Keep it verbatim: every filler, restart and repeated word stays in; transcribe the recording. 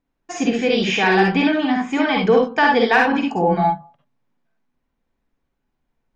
Si riferisce alla denominazione dotta del lago di Como.